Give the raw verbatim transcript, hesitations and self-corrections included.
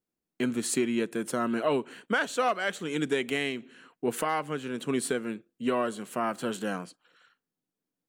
in the city at that time. And, oh, Matt Schaub actually ended that game with five hundred twenty-seven yards and five touchdowns.